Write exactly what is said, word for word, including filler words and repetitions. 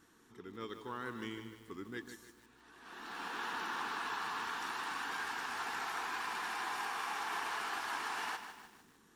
Get another crime meme for the next.